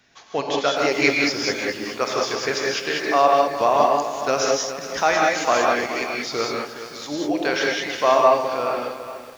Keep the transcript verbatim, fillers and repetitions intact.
und dann die Ergebnisse verglichen. Und das, was wir festgestellt haben, war, dass in keinem Fall die Ergebnisse so unterschiedlich waren,